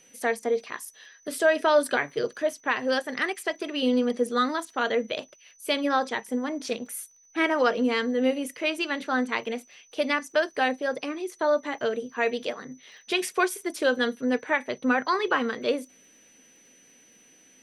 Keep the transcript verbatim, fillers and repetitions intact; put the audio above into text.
star-studded cast. The story follows Garfield, Chris Pratt, who has an unexpected reunion with his long-lost father, Vic. Samuel L. Jackson won Jinx. Hannah Waddingham, the movie's crazy vengeful antagonist, kidnaps both Garfield and his fellow pet Odie, Harvey Gillen. Jinx forces the two of them from their perfect, marred only by Mondays,